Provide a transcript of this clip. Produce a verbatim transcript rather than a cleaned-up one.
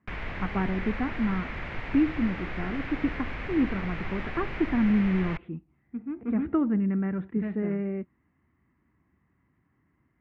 απαραίτητα να πείσουμε τους άλλους ότι αυτή είναι η πραγματικότητα, άσχετα αν είναι ή όχι. Mm-hmm, και mm-hmm. αυτό δεν είναι μέρος της... Ε,